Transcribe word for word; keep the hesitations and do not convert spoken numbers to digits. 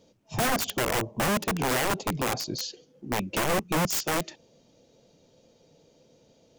Thanks to our augmented reality glasses, we gain insight